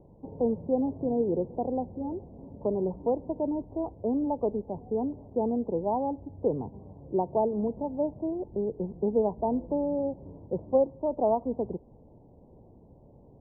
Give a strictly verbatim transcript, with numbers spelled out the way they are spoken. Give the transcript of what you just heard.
pensiones tiene directa relación con el esfuerzo que han hecho en la cotización que han entregado al sistema, la cual muchas veces eh, es de bastante esfuerzo, trabajo y sacrificio.